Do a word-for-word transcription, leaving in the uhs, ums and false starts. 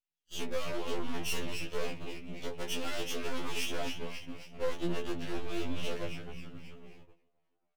Хіба головне, чи не читай, то починається новий шлях, бо ти не дотримує міра.